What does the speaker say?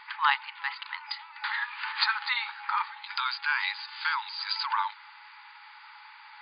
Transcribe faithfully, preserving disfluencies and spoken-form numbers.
Quiet investment. Tell the in those days, films used to run